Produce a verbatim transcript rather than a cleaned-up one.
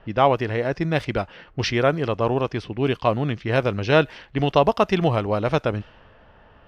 بدعوة الهيئات الناخبة، مشيرا إلى ضرورة صدور قانون في هذا المجال لمطابقة المهل، ولفت من